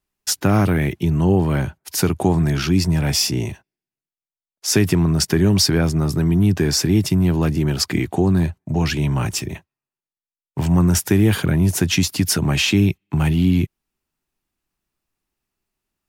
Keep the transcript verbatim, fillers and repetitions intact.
старое и новое в церковной жизни России. С этим монастырем связано знаменитое Сретение Владимирской иконы Божьей Матери. В монастыре хранится частица мощей Марии